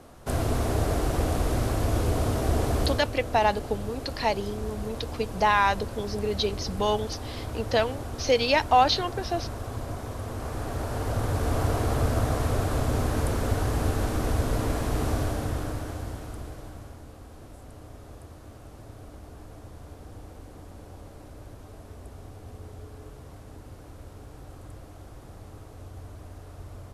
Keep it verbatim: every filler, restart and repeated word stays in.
Tudo é preparado com muito carinho, muito cuidado, com os ingredientes bons. Então, seria ótimo para essas...